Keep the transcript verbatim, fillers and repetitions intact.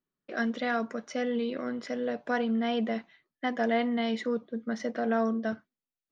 Andrea Bocelli on selle parim näide - nädal enne ei suutnud ma seda laulda.